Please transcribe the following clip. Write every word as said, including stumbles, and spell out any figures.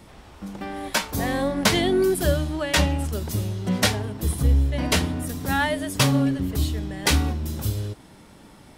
Mountains of waves floating in the Pacific, surprises for the fishermen.